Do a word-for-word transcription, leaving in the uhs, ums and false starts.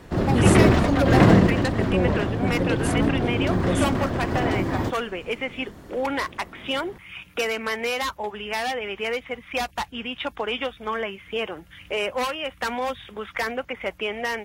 treinta centímetros de un metro, de un metro y medio, son por falta de desasolve, es decir, una acción que de manera obligada debería de ser CIAPA, y dicho por ellos no la hicieron. Eh, hoy estamos buscando que se atiendan